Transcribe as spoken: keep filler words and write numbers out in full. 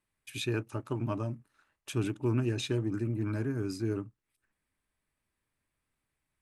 Hiçbir şeye takılmadan çocukluğunu yaşayabildiğim günleri özlüyorum.